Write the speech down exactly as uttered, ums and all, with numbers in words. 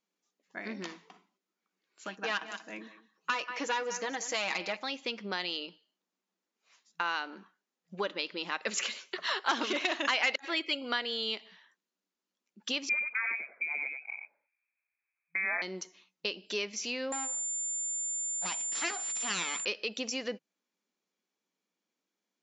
Right. Mm-hmm. It's like that yeah. kind of thing. I, cause I was going to say, I definitely think money, um, would make me happy. I was kidding. Um, yeah. I, I definitely think money gives you, and it gives you, it, it gives you the